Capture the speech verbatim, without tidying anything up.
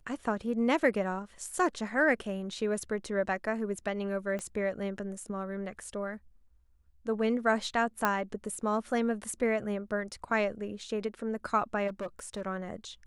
I thought he'd never get off. Such a hurricane, she whispered to Rebecca, who was bending over a spirit lamp in the small room next door. The wind rushed outside, but the small flame of the spirit lamp burnt quietly, shaded from the cot by a book stood on edge.